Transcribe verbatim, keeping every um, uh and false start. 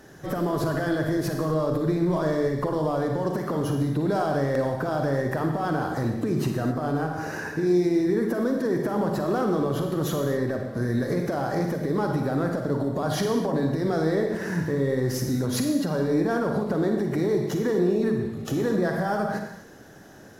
Estamos acá en la agencia Córdoba Turismo, eh, Córdoba Deportes con su titular, eh, Oscar eh, Campana, el Pichi Campana, y directamente estábamos charlando nosotros sobre la, esta, esta temática, ¿no? Esta preocupación por el tema de eh, los hinchas de Belgrano justamente que quieren ir, quieren viajar